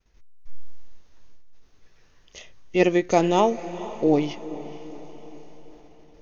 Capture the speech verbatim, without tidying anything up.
первый канал ой